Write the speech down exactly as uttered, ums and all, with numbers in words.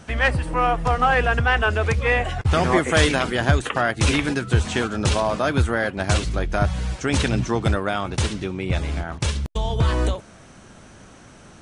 The message for, for Niall and the man on the big day. Don't you know, be afraid to have your house party, even if there's children involved. I was reared in a house like that, drinking and drugging around. It didn't do me any harm.